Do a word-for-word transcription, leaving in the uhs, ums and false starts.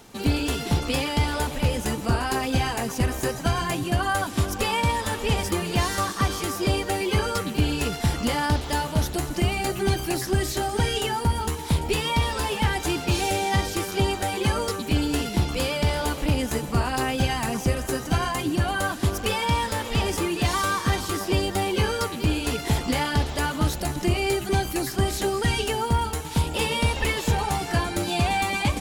Пела, призывая сердце твое, спела песню я о счастливой любви, для того, чтоб ты вновь услышал ее. Пела я тебе о счастливой любви, пела, призывая сердце твое, спела песню я о счастливой любви, для того, чтоб ты вновь услышал ее.